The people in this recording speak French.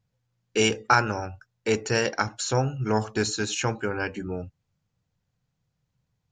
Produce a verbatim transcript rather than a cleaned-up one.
et Anand étaient absents lors de ce championnat du monde.